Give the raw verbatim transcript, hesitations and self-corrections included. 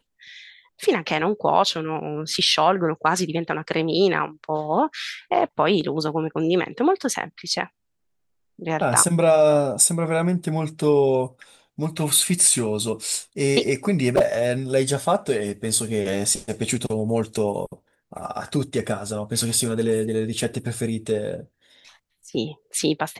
fino a che non cuociono, si sciolgono quasi, diventa una cremina un po', e poi lo uso come condimento. È molto semplice, in Ah, realtà. sembra, sembra veramente molto, molto sfizioso e, Sì. e quindi beh, eh, l'hai già fatto e penso che sia piaciuto molto a, a tutti a casa, no? Penso che sia una delle, delle ricette preferite. Sì, sì, pasta